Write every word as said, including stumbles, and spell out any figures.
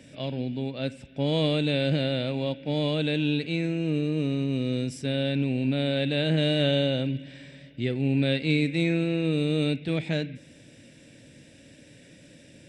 الأرض أثقالها وقال الإنسان ما لها يومئذ تحدث